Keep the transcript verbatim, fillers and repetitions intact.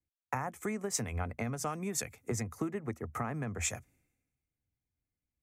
Ad-free listening on Amazon Music is included with your Prime membership.